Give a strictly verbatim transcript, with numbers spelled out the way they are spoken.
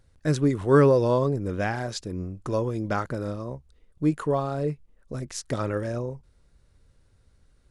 As we whirl along in the vast and glowing bacchanal, we cry like Sganarelle.